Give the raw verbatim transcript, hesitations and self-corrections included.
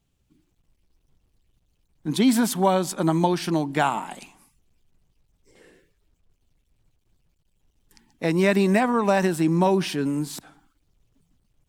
And Jesus was an emotional guy. And yet he never let his emotions